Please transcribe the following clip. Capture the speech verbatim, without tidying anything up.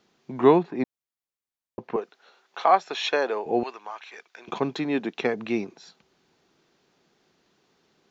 Growth in upward cast a shadow over the market and continued to cap gains.